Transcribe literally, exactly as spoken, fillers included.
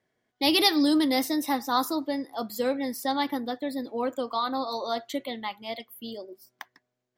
Negative luminescence has also been observed in semiconductors in orthogonal electric and magnetic fields.